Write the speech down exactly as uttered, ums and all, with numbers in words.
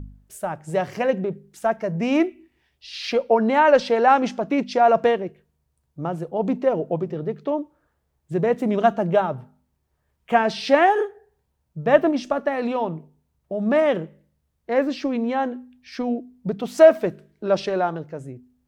פסק. זה החלק בפסק הדין שעונה על השאלה המשפטית שעל הפרק. מה זה אוביטר או אוביטר דיקטום? זה בעצם אמרת אגב. כאשר בית המשפט העליון אומר איזשהו עניין שהוא בתוספת לשאלה המרכזית,